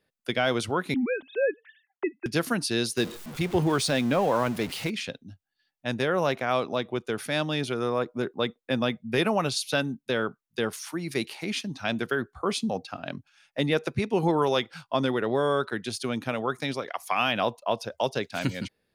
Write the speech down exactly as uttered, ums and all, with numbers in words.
the guy I was working with, the difference is that people who are saying no are on vacation. And they're like out like with their families, or they're like, they're like, and like, they don't want to spend their, their free vacation time, their very personal time. And yet the people who are like on their way to work or just doing kind of work things like, oh, fine, I'll, I'll, t- I'll take time.